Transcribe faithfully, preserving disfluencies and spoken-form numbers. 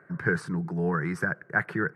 and personal glory. Is that accurate?